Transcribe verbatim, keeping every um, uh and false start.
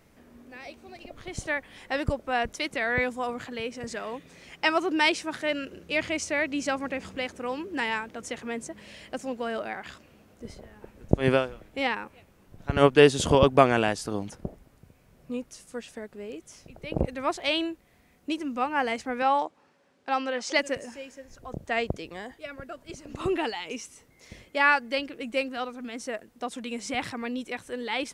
Nou, ik, vond, ik heb gisteren heb ik op uh, Twitter er heel veel over gelezen en zo. En wat het meisje van gen, eergisteren, die zelfmoord heeft gepleegd, Ron, nou ja, dat zeggen mensen, dat vond ik wel heel erg. Dus, uh, dat vond je wel heel erg? Ja. Gaan er op deze school ook banga-lijsten rond? Niet voor zover ik weet. Ik denk, er was één, niet een banga-lijst, maar wel een andere sletten. Dat is altijd dingen. Ja, maar dat is een banga-lijst. Ja, denk, ik denk wel dat er mensen dat soort dingen zeggen, maar niet echt een lijst